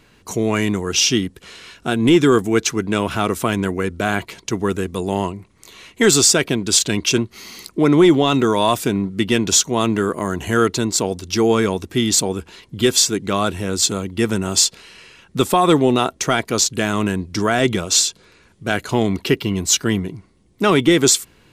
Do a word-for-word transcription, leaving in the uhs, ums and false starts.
coin or sheep, uh, neither of which would know how to find their way back to where they belong. Here's a second distinction. When we wander off and begin to squander our inheritance, all the joy, all the peace, all the gifts that God has uh, given us, the Father will not track us down and drag us back home kicking and screaming. No, He gave us